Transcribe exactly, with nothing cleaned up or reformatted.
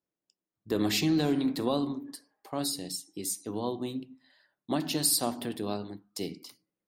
The machine learning development process is evolving much as software development did.